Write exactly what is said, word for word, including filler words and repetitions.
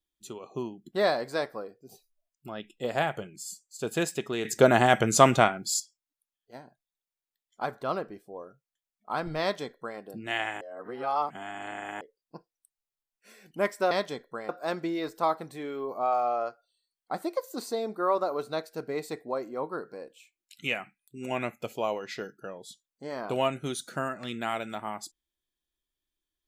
to a hoop. Yeah, exactly. Like, it happens. Statistically, it's gonna happen sometimes. Yeah. I've done it before. I'm Magic, Brandon. Nah. There we are. Nah. Next up, Magic, Brandon. M B is talking to, uh, I think it's the same girl that was next to Basic White Yogurt Bitch. Yeah. One of the flower shirt girls. Yeah. The one who's currently not in the hospital.